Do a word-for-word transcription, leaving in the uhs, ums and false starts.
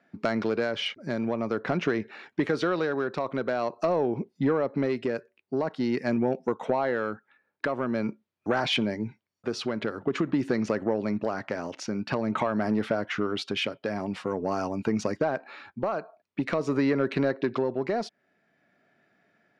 Bangladesh and one other country. Because earlier we were talking about, oh, Europe may get lucky and won't require government rationing this winter, which would be things like rolling blackouts and telling car manufacturers to shut down for a while and things like that. But because of the interconnected global gas,